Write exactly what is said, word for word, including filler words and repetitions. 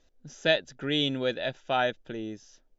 Set green with F five, please.